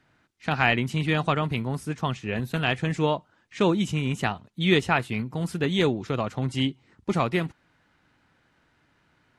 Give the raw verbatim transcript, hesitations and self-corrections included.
上海林清轩化妆品公司创始人孙来春说，受疫情影响，一月下旬公司的业务受到冲击，不少店铺